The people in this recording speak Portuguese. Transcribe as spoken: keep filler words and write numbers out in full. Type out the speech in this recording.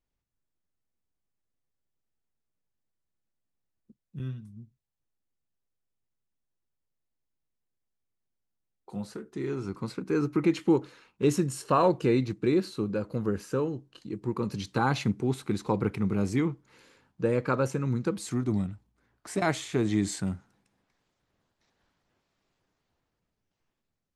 Uhum. Com certeza, com certeza, porque tipo, esse desfalque aí de preço da conversão, que é por conta de taxa, imposto que eles cobram aqui no Brasil, daí acaba sendo muito absurdo, mano. O que você acha disso?